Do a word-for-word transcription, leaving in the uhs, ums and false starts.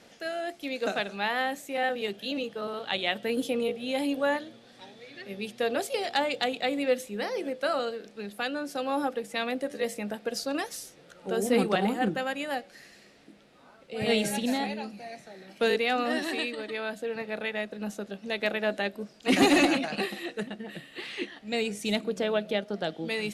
químico-farmacia, bioquímico, hay harta ingenierías igual. He visto, no sé, sí, hay, hay, hay diversidad y de todo. En el fandom somos aproximadamente trescientas personas, entonces uh, igual es harta variedad. Eh, Medicina. Podríamos, sí, podríamos hacer una carrera entre nosotros, la carrera otaku. Medicina escucha igual que harto otaku. Medic-